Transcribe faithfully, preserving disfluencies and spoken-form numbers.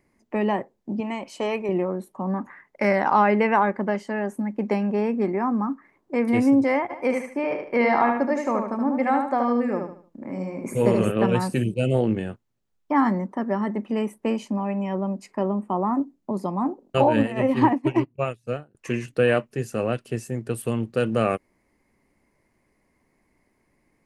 Böyle yine şeye geliyoruz, konu e, aile ve arkadaşlar arasındaki dengeye geliyor ama Kesin. evlenince eski e, arkadaş ortamı biraz dağılıyor e, ister Doğru. O istemez. eski düzen olmuyor. Yani tabii hadi PlayStation oynayalım çıkalım falan, o zaman Tabii olmuyor hele ki yani. çocuk varsa, çocuk da yaptıysalar kesinlikle sorumlulukları da